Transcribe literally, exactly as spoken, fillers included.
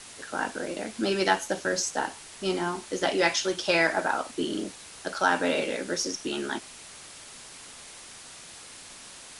a collaborator. Maybe that's the first step, you know, is that you actually care about being a collaborator versus being like